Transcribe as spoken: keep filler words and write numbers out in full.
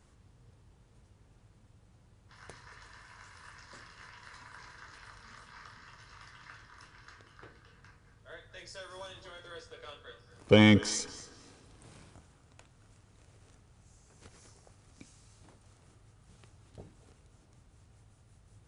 All right, thanks everyone. Enjoy the rest of the conference. Thanks.